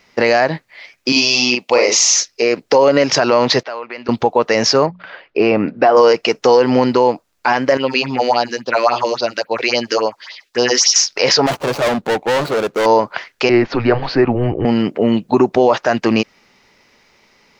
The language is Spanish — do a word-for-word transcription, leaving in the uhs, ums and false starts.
entregar y pues eh, todo en el salón se está volviendo un poco tenso, eh, dado de que todo el mundo anda en lo mismo, anda en trabajos, anda corriendo, entonces eso me ha estresado un poco, sobre todo que solíamos ser un, un, un grupo bastante unido.